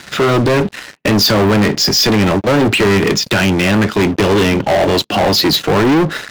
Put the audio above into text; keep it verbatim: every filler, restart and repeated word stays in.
for a bit. And so when it's sitting in a learning period, it's dynamically building all those policies for you.